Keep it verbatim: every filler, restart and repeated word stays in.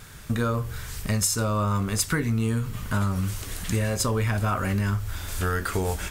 ago, and so um, it's pretty new. Um, yeah, that's all we have out right now. Very cool.